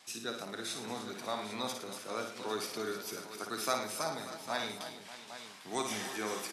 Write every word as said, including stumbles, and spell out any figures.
Себя там решил, может быть, вам немножко рассказать про историю церкви. Такой самый-самый маленький, вводный сделать.